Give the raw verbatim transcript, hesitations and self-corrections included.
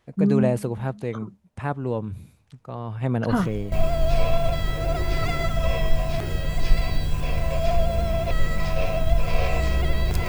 แล้วก็ดูแลสุขภาพตัวเองภาพรวมก็ให้มันโอเคค่ะ